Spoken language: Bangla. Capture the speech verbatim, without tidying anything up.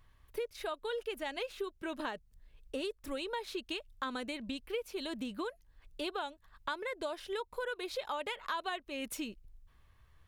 উপস্থিত সকলকে জানাই সুপ্রভাত। এই ত্রৈমাসিকে আমাদের বিক্রি ছিল দ্বিগুণ এবং আমরা দশ লক্ষরও বেশি অর্ডার আবার পেয়েছি।